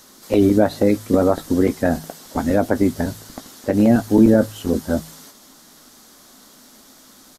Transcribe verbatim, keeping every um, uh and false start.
Ell va ser qui va descobrir que, quan era petita, tenia oïda absoluta.